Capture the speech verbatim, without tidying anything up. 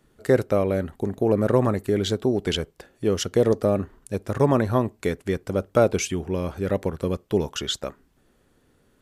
kertaalleen, kun kuulemme romanikieliset uutiset, joissa kerrotaan, että romanihankkeet viettävät päätösjuhlaa ja raportoivat tuloksista.